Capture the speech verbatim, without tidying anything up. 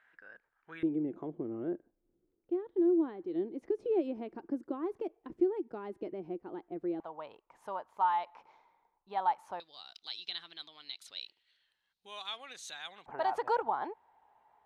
good. Well, you didn't give me a compliment on it. Yeah, I don't know why I didn't. It's because you get your hair cut. Because guys get, I feel like guys get their hair cut like every other week. So it's like, yeah, like, so what? Like, you're going to have another one next week. Well, I want to say, I want to put But it's a good one.